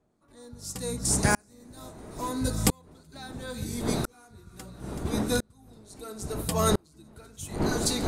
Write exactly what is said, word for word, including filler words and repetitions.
And the stakes standing up on the corporate ladder, he be climbing up with the goons, guns, the funds, the country urging